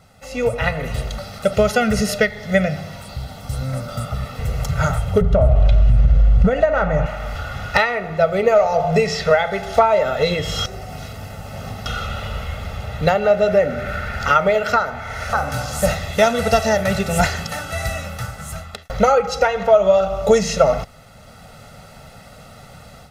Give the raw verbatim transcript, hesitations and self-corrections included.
You angry. The person disrespect women. Ah, good thought. Well done, Amir. And the winner of this rapid fire is none other than Amir Khan. Yeah, मुझे पता था मैं जीतूंगा. Now it's time for our quiz round.